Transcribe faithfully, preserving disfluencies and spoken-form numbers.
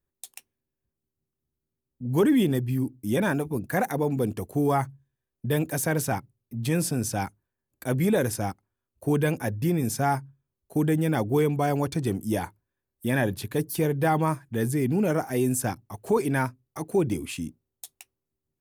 Gurbi na biyu yana nufin kar a bambanta kowa don ƙasarsa, jinsinsa, ƙabilarsa, ko don addininsa ko don yana goyon bayan wata jam'iyya. Yana da cikakkiyar dama da zai nuna ra'ayinsa a ko'ina a koda yaushe.